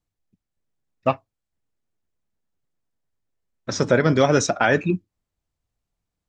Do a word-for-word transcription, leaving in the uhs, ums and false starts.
صح. بس تقريبا دي واحده سقعت له.